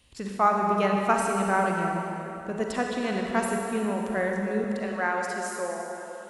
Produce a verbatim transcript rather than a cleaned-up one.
Did father begin fussing about again, but the touching and impressive funeral prayers moved and roused his soul.